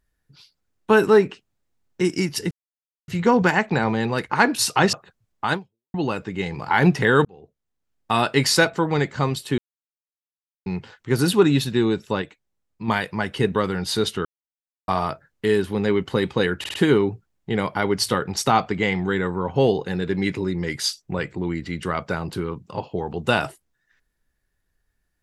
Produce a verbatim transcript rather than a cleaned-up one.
But like, it, it's if you go back now, man, like I'm I suck. I'm horrible at the game. I'm terrible, uh, except for when it comes to because this is what I used to do with like my my kid brother and sister. Uh, is when they would play player two, you know, I would start and stop the game right over a hole, and it immediately makes like Luigi drop down to a, a horrible death.